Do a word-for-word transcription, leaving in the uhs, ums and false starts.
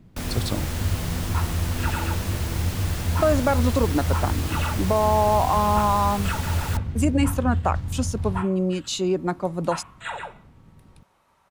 Co chcą? To jest bardzo trudne pytanie, bo a, z jednej strony tak, wszyscy powinni mieć jednakowy dostęp